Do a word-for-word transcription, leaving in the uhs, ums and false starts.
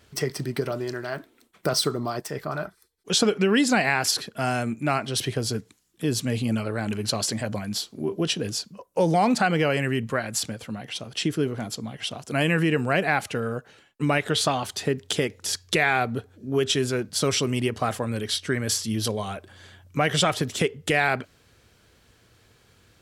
take to be good on the internet. That's sort of my take on it. So the, the reason I ask, um, not just because it is making another round of exhausting headlines, w- which it is. A long time ago, I interviewed Brad Smith from Microsoft, chief legal counsel of Microsoft. And I interviewed him right after Microsoft had kicked Gab, which is a social media platform that extremists use a lot. Microsoft had kicked Gab